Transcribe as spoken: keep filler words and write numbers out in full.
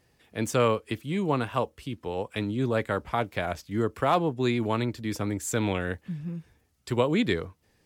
And so if you want to help people and you like our podcast, you are probably wanting to do something similar mm-hmm. to what we do.